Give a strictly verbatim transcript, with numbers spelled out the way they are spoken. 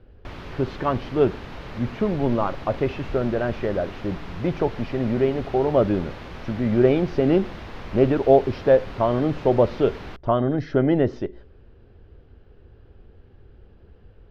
kıskançlık, bütün bunlar ateşi söndüren şeyler. İşte birçok kişinin yüreğini korumadığını. Çünkü yüreğin senin nedir? O işte Tanrı'nın sobası, Tanrı'nın şöminesi.